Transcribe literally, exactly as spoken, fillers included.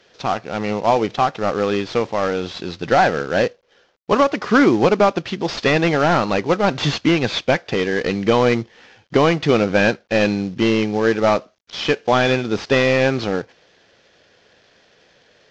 talk. I mean, all we've talked about really so far is is the driver, right? What about the crew? What about the people standing around? Like, what about just being a spectator and going going to an event and being worried about shit flying into the stands or